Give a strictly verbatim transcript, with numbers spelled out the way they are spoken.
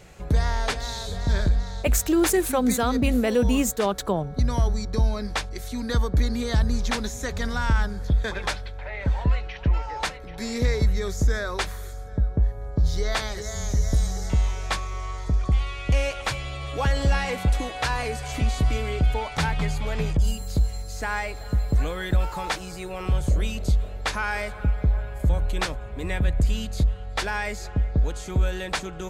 Exclusive from Zambian Melodies dot com. You know how we doing. If you never been here, I need you in the second line. Behave yourself. Yes. Hey, one life, two eyes, three spirit, four pockets, money each side. Glory don't come easy, one must reach high. Fuck you know, me never teach lies. What you willing to do